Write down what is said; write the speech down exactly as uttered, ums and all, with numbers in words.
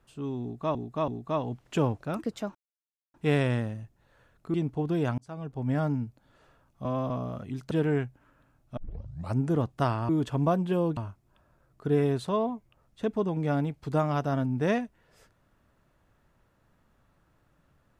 수가 우가 우가 없죠. 그렇죠. 예, 그긴 보도의 양상을 보면 어, 일제를 만들었다. 그 전반적 그래서 체포동의안이 부당하다는데